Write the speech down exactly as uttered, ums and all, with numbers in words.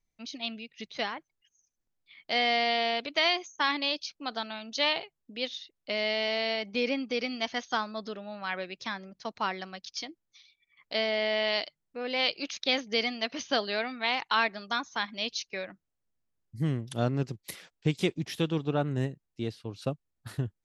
için en büyük ritüel. Ee, bir de sahneye çıkmadan önce bir e, derin derin nefes alma durumum var böyle bir kendimi toparlamak için. Ee, böyle üç kez derin nefes alıyorum ve ardından sahneye çıkıyorum. Hmm, anladım. Peki üçte durduran ne diye sorsam?